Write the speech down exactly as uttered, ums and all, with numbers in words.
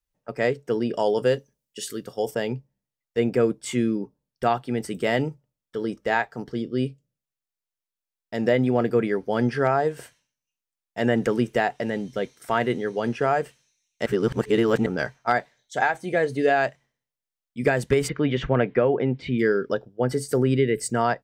Okay, delete all of it. Just delete the whole thing. Then go to Documents again. Delete that completely. And then you want to go to your OneDrive. And then delete that. And then like find it in your OneDrive. And look at it in there. Alright, so after you guys do that, you guys basically just want to go into your, like, once it's deleted, it's not